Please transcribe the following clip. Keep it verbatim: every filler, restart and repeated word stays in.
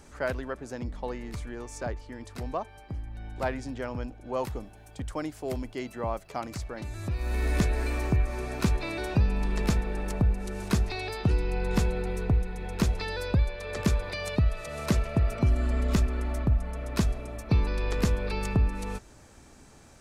Proudly representing Colliers Real Estate here in Toowoomba. Ladies and gentlemen, welcome to twenty-four McGee Drive, Carney Spring.